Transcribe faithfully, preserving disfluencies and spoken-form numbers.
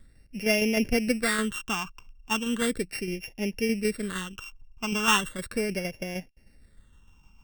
Drain and put the brown stock, adding grated cheese and three beaten eggs, and the rice as clear there.